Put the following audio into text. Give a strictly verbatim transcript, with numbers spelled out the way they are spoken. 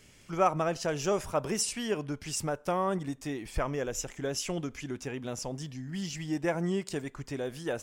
Boulevard Maréchal Joffre à Bressuire depuis ce matin. Il était fermé à la circulation depuis le terrible incendie du huit juillet dernier qui avait coûté la vie à